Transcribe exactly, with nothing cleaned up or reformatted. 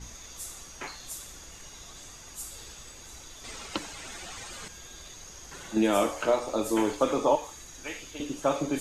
Ja, krass. Also ich fand das auch richtig, richtig krass mit den